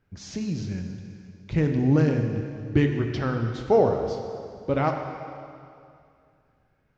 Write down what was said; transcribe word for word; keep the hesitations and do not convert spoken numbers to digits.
season can lend big returns for us. But I